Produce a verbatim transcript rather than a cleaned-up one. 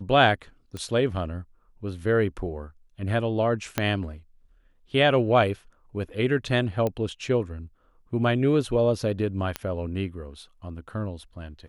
Black, the slave hunter, was very poor and had a large family. He had a wife with eight or ten helpless children, whom I knew as well as I did my fellow Negroes on the Colonel's plantation.